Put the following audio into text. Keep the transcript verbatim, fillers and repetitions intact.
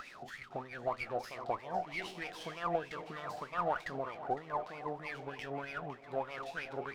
Ponieważ dostosowaliśmy się na do finansowania w tym roku, no to również będziemy udawać zrobić